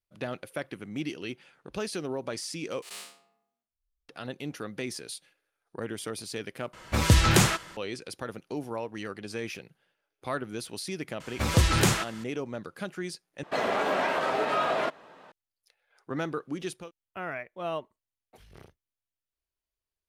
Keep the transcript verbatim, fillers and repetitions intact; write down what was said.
down effective immediately, replacing the role by C O on an interim basis. Reuters sources say the company employees as part of an overall reorganization. Part of this will see the company focusing on NATO member countries and remember, we just posted. All right, well,